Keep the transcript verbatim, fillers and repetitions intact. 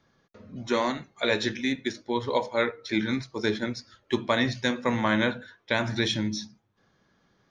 John allegedly disposed of her children's possessions to punish them for minor transgressions.